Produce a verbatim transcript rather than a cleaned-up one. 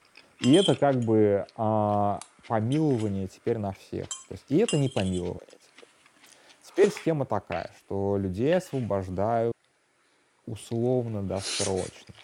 И это как бы а, помилование теперь на всех. То есть, и это не помилование теперь. Теперь схема такая, что людей освобождают условно-досрочно.